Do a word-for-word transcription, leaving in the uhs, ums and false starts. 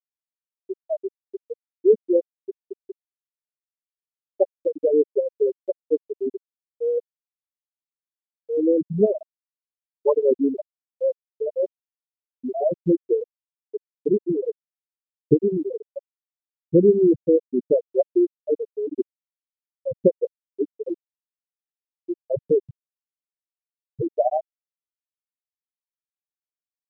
What do I do now? I take it. Put it in there. Put it in there. Put it in your face because what is I don't know. I take it. I take it. Take that.